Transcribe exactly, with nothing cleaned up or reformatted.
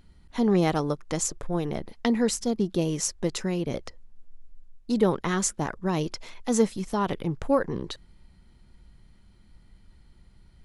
Henrietta looked disappointed, and her steady gaze betrayed it. "You don't ask that right, as if you thought it important."